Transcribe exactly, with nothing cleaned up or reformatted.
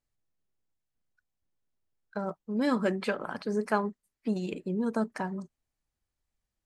呃，没有很久啦，就是刚毕业，也没有到刚。